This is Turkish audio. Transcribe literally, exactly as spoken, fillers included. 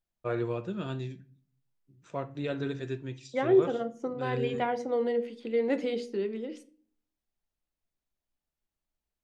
galiba değil mi? Hani farklı yerleri fethetmek Yani tabii istiyorlar. aslında Ee, lidersen onların fikirlerini de değiştirebilirsin.